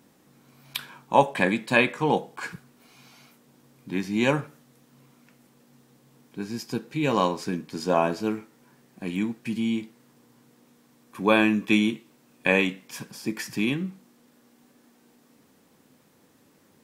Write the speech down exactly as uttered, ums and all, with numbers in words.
Okay, we take a look. This here, this is the P L L synthesizer, a U P D twenty-eight sixteen.